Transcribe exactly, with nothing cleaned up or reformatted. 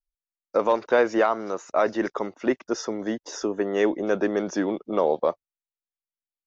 Avon treis jamnas hagi il conflict da Sumvitg survegniu ina dimensiun nova.